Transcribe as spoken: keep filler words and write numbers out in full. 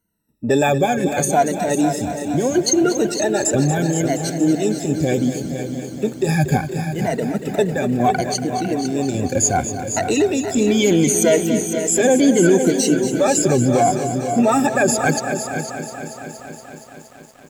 Da labarin ƙasa na tarihi, yawancin lokaci ana tsammanin yana cikin yankin tarihi. Duk da haka, yana da matuƙar damuwa a cikin ilimin yanayin ƙasa. A ilimin kimiyyar lissafi, sarari da lokaci ba su rabuwa, kuma an haɗa su a